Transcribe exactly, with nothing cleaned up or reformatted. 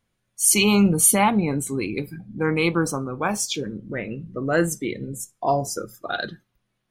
Seeing the Samians leave, their neighbors on the western wing, the Lesbians, also fled.